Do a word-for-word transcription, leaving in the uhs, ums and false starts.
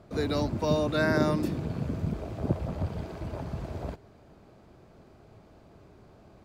They don't fall down.